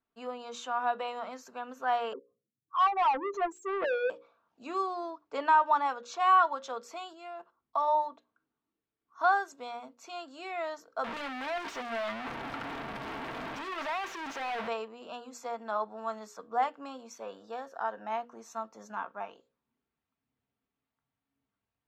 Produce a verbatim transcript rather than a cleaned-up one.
you and you're showing her baby on Instagram. It's like, hold on, you just said you did not want to have a child with your ten-year-old husband, ten years of being married to him. He was asking you to have a baby, and you said no. But when it's a black man, you say yes, automatically something's not right.